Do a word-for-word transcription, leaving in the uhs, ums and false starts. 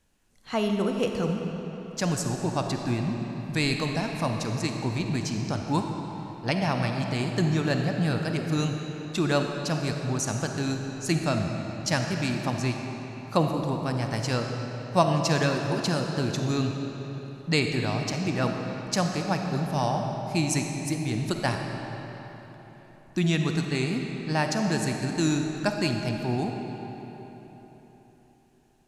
hay lỗi hệ thống. Trong một số cuộc họp trực tuyến về công tác phòng chống dịch Covid mười chín toàn quốc, lãnh đạo ngành y tế từng nhiều lần nhắc nhở các địa phương chủ động trong việc mua sắm vật tư, sinh phẩm, trang thiết bị phòng dịch, không phụ thuộc vào nhà tài trợ hoặc chờ đợi hỗ trợ từ trung ương, để từ đó tránh bị động trong kế hoạch ứng phó khi dịch diễn biến phức tạp. Tuy nhiên, một thực tế là trong đợt dịch thứ tư, các tỉnh, thành phố